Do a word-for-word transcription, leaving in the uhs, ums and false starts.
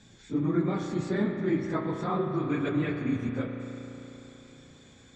Sono rimasti sempre il caposaldo della mia critica.